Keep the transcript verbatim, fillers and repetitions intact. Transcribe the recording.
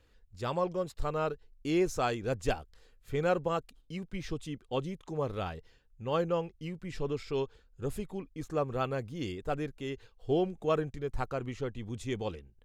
জামালগঞ্জ থানার ASI Razzak, Fenarbak UP সচিব অজিত কুমার রায়, নয় নং ইউপি সদস্য রফিকুল ইসলাম রানা গিয়ে তাদেরকে হোম কোয়ারেন্টিনে থাকার বিষয়টি বুঝিয়ে বলেন